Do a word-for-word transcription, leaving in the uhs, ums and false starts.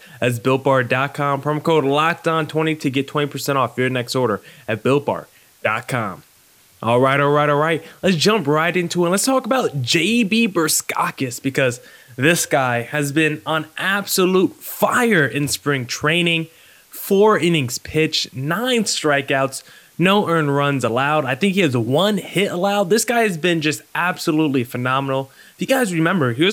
That's built bar dot com. Promo code locked on twenty to get twenty percent off your next order at built bar dot com. All right, all right, all right. Let's jump right into it. Let's talk about J B Bursakis, because this guy has been on absolute fire in spring training. Four innings pitched, nine strikeouts, no earned runs allowed. I think he has one hit allowed. This guy has been just absolutely phenomenal. If you guys remember, he was